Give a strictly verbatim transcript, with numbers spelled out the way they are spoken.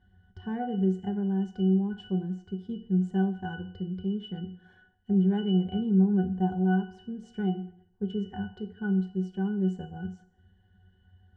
tired of this everlasting watchfulness to keep himself out of temptation, and dreading at any moment that lapse from strength which is apt to come to the strongest of us.